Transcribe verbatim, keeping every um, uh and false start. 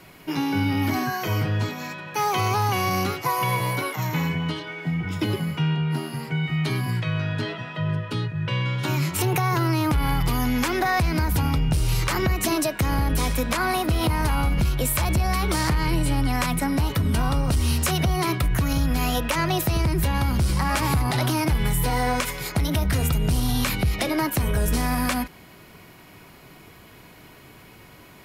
Don't leave me alone. You said you like my eyes and you like to make them roll. Treat me like a queen, now you got me feeling thrown. Oh, but I can't help myself when you get close to me. Baby, my tongue goes numb.